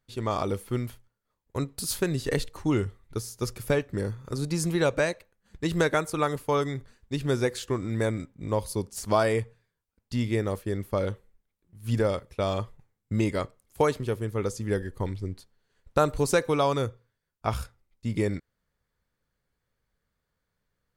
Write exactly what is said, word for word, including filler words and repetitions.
nicht immer alle fünf. Und das finde ich echt cool. Das, das gefällt mir. Also die sind wieder back. Nicht mehr ganz so lange Folgen, nicht mehr sechs Stunden, mehr noch so zwei. Die gehen auf jeden Fall wieder klar. Mega. Freue ich mich auf jeden Fall, dass die wieder gekommen sind. Dann Prosecco-Laune. Ach, die gehen